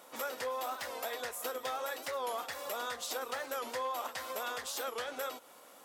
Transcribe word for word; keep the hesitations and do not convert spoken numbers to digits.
بربوا أي لسر باليتو بام شرنم بوا بام شرنم